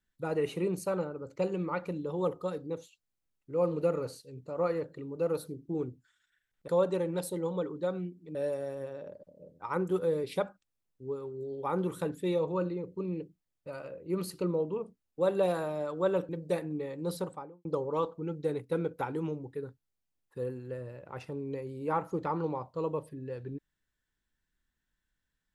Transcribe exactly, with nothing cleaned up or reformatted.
بعد عشرين سنة. أنا بتكلم معاك اللي هو القائد نفسه، اللي هو المدرس. أنت رأيك المدرس يكون كوادر الناس اللي هم القدام آه، عنده آه، شاب و- وعنده الخلفية، وهو اللي يكون آه، يمسك الموضوع، ولا ولا نبدأ ن- نصرف عليهم دورات ونبدأ نهتم بتعليمهم وكده في ال- عشان يعرفوا يتعاملوا مع الطلبة في ال-